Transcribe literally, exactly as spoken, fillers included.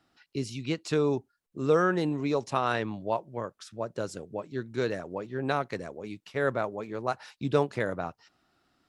is you get to learn in real time what works, what doesn't, what you're good at, what you're not good at, what you care about, what you're like, you don't care about.